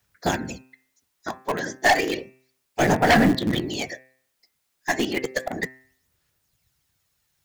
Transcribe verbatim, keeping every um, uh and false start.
காண்பேன். அப்பொழுது தரையில் பளபளவென்று மின்னியது. அதை எடுத்துக்கொண்டு